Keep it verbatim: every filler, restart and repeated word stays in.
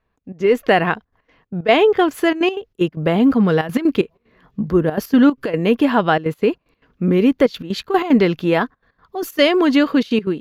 جس طرح بینک افسر نے ایک بینک ملازم کے برا سلوک کرنے کے حوالے سے میری تشویش کو ہینڈل کیا، اس سے مجھے خوشی ہوئی۔